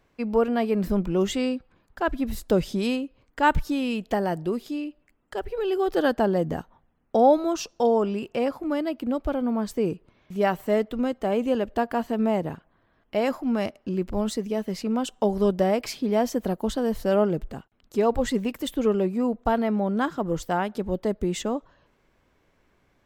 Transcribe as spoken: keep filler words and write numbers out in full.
μπορεί να γεννηθούν πλούσιοι, κάποιοι φτωχοί, κάποιοι ταλαντούχοι, κάποιοι με λιγότερα ταλέντα. Όμως όλοι έχουμε ένα κοινό παρανομαστή. Διαθέτουμε τα ίδια λεπτά κάθε μέρα. Έχουμε λοιπόν στη διάθεσή μας ογδόντα έξι χιλιάδες τετρακόσια δευτερόλεπτα. Και όπως οι δείκτες του ρολογιού πάνε μονάχα μπροστά και ποτέ πίσω,